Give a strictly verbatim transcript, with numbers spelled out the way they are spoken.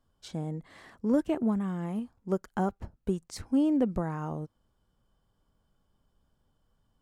chin. Look at one eye. Look up between the brows.